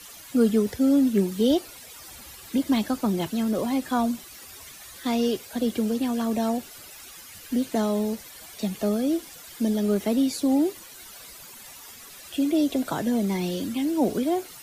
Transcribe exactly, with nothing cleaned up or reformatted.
Người dù thương dù ghét, biết mai có còn gặp nhau nữa hay không, hay có đi chung với nhau lâu đâu. Biết đâu chàng tới mình là người phải đi xuống. Chuyến đi trong cõi đời này ngắn ngủi đó,